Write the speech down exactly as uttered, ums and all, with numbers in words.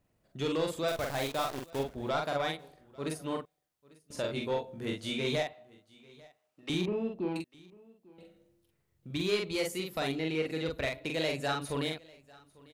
जो लॉस हुआ है पढ़ाई का उसको पूरा करवाएं और इस नोट सभी को भेजी गई है। B A B S C final year के जो प्रैक्टिकल एग्जाम्स होने